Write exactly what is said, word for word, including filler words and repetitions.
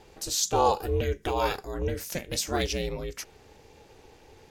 to start a new diet or a new fitness regime, or you've